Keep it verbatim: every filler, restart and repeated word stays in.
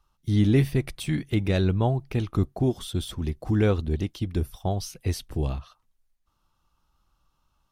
Il effectue également quelques courses sous les couleurs de l'équipe de France espoirs.